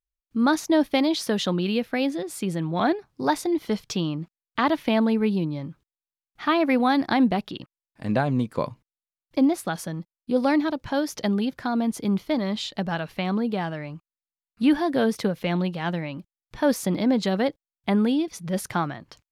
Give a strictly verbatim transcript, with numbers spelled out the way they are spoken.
Must Know Finnish Social Media Phrases, Season one, Lesson fifteen, At a Family Reunion. Hi everyone, I'm Becky. And I'm Nico. In this lesson, you'll learn how to post and leave comments in Finnish about a family gathering. Juha goes to a family gathering, posts an image of it, and leaves this comment.